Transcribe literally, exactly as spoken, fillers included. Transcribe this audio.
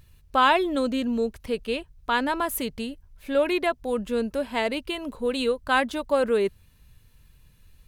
Pearl নদীর মুখ থেকে পানামা সিটি, ফ্লোরিডা পর্যন্ত হারিকেন ঘড়িও কার্যকর রয়েছে।